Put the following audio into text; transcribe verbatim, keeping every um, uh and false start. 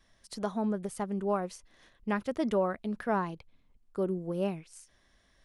to the home of the seven dwarfs, knocked at the door, and cried, "Go to Wares."